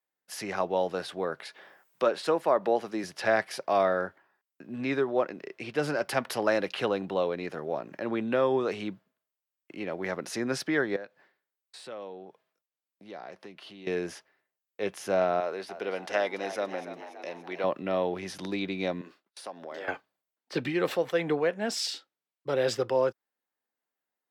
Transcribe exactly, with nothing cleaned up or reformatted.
see how well this works. But so far, both of these attacks are neither one. He doesn't attempt to land a killing blow in either one, and we know that he, you know, we haven't seen the spear yet. So, yeah, I think he is. It's uh, there's a bit of antagonism, and and we don't know. He's leading him somewhere. Yeah, it's a beautiful thing to witness. But as the bullet